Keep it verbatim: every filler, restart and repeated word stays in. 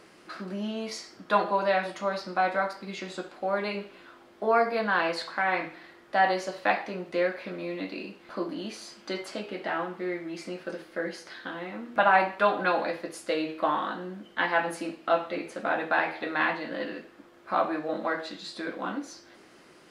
please don't go there as a tourist and buy drugs, because you're supporting organized crime that is affecting their community. Police did take it down very recently for the first time, but I don't know if it stayed gone. I haven't seen updates about it, but I could imagine that it probably won't work to just do it once.